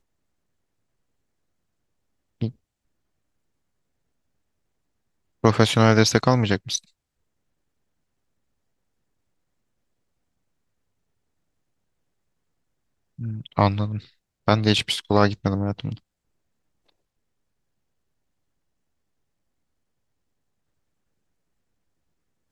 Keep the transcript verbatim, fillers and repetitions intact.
Profesyonel destek almayacak mısın? Hmm, anladım. Ben de hiç psikoloğa gitmedim hayatımda.